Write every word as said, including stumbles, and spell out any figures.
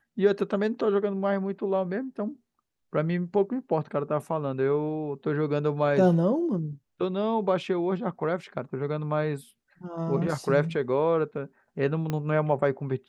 E outra, eu também não tô jogando mais muito LoL mesmo, então pra mim pouco importa o cara tá falando. Eu tô jogando Tá mais. não, mano? Tô não, baixei o World of Warcraft, cara. Tô jogando mais World Ah, of Warcraft sim. agora. Tá... Ele não, não é uma vibe competi-